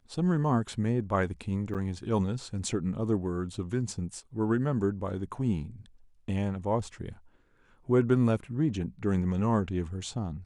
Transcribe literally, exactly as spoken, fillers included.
Some remarks made by the king during his illness and certain other words of Vincent's were remembered by the queen, Anne of Austria, who had been left regent during the minority of her son.